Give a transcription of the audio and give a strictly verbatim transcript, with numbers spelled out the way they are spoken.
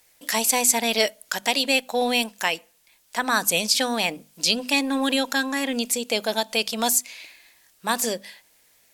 開催される語り部講演会、多摩全生園人権の森を考えるについて伺っていきます。まず、